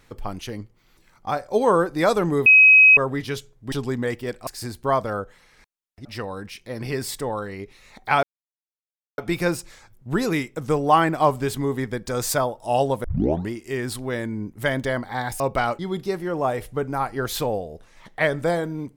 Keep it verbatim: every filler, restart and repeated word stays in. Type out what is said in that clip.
the punching. Uh, or the other movie where we just usually make it his brother, George, and his story. Uh, because really, the line of this movie that does sell all of it for me is when Van Damme asks about, you would give your life, but not your soul. And then